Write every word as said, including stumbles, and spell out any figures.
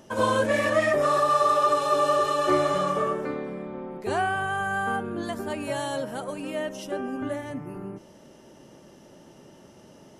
גם לחייל האויב שמולנו